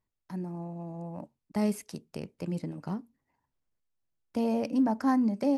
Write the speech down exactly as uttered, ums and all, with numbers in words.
あの、大好きって言って見るのが。で、今カンヌで